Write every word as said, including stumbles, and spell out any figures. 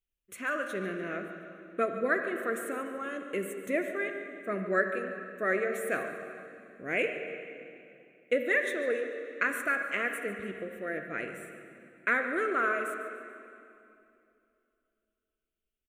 intelligent enough, but working for someone is different from working for yourself, right? Eventually, I stopped asking people for advice. I realized